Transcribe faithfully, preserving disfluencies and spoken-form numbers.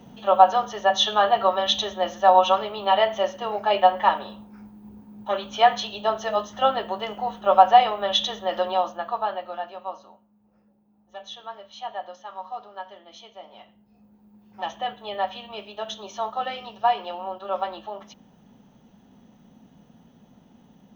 prowadzący zatrzymanego mężczyznę z założonymi na ręce z tyłu kajdankami. Policjanci idący od strony budynku wprowadzają mężczyznę do nieoznakowanego radiowozu. Zatrzymany wsiada do samochodu na tylne siedzenie. Następnie na filmie widoczni są kolejni dwaj nieumundurowani funkcjonariusze.